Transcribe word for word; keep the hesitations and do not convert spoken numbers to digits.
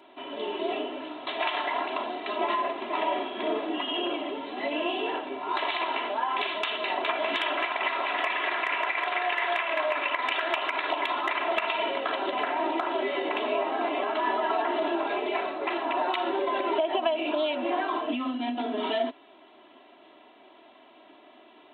You remember the best